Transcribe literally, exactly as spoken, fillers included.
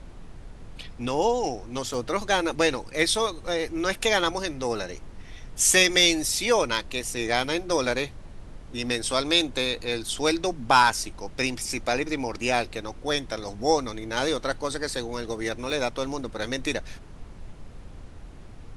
No, nosotros ganamos, bueno, eso eh, no es que ganamos en dólares. Se menciona que se gana en dólares y mensualmente el sueldo básico, principal y primordial, que no cuentan los bonos ni nada de otras cosas que según el gobierno le da a todo el mundo, pero es mentira.